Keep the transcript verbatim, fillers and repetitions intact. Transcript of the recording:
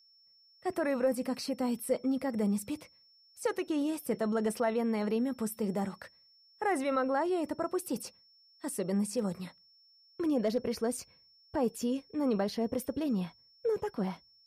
который вроде как считается никогда не спит, все-таки есть это благословенное время пустых дорог. Разве могла я это пропустить? Особенно сегодня. Мне даже пришлось пойти на небольшое преступление. Ну, такое.